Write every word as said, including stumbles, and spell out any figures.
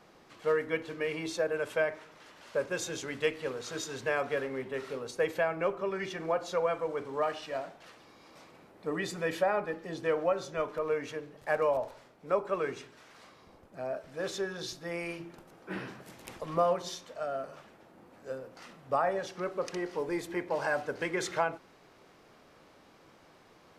very good to me. He said, in effect, that this is ridiculous. This is now getting ridiculous. They found no collusion whatsoever with Russia. The reason they found it is there was no collusion at all. No collusion. Uh, this is the most uh, the biased group of people. These people have the biggest confidence.